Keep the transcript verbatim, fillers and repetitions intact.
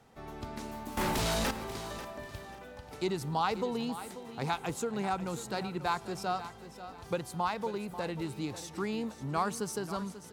It is my belief, I, ha I certainly have no study to back this up, but it's my belief that it is the extreme narcissism